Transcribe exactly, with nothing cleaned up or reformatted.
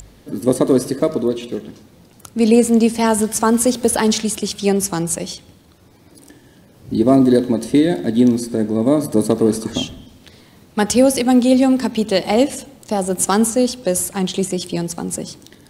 С двадцатого стиха по двадцать четвёртый. Wir lesen die Verse zwanzig bis einschließlich vierundzwanzig. Евангелие от Матфея, одиннадцатая глава, с двадцатого стиха. Matthäus Evangelium, Kapitel elf, Verse zwanzig bis einschließlich vierundzwanzig.